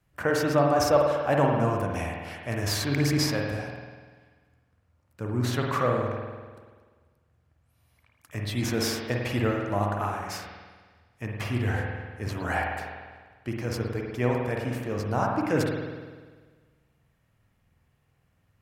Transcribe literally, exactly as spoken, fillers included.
Curses on myself. I don't know the man. And as soon as he said that, the rooster crowed, and Jesus and Peter lock eyes. And Peter is wrecked because of the guilt that he feels, not because